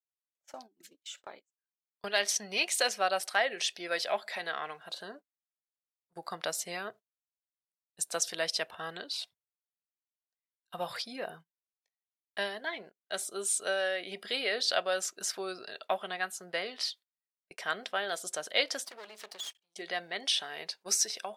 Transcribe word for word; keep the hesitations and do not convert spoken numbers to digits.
So, wie Speise. Und als nächstes war das Treidelspiel, weil ich auch keine Ahnung hatte. Wo kommt das her? Ist das vielleicht japanisch? Aber auch hier. Äh, nein, es ist äh, hebräisch, aber es ist wohl auch in der ganzen Welt bekannt, weil das ist das älteste überlieferte Spiel der Menschheit. Wusste ich auch